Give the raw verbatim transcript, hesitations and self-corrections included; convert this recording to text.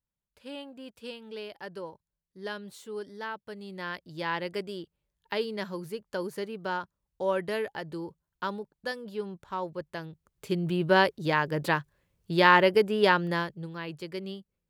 ꯊꯦꯡꯗꯤ ꯊꯦꯡꯂꯦ ꯑꯗꯣ ꯂꯝꯁꯨ ꯂꯥꯞꯄꯅꯤꯅ ꯌꯥꯔꯒꯗꯤ ꯑꯩꯅ ꯍꯧꯖꯤꯛ ꯇꯧꯖꯔꯤꯕ ꯑꯣꯔꯗꯔ ꯑꯗꯨ ꯑꯃꯨꯛꯇꯪ ꯌꯨꯝ ꯐꯥꯎꯕꯇꯪ ꯊꯤꯟꯕꯤꯕ ꯌꯥꯒꯗ꯭ꯔꯥ? ꯌꯥꯔꯒꯗꯤ ꯌꯥꯝꯅ ꯅꯨꯡꯉꯥꯏꯖꯒꯅꯤ꯫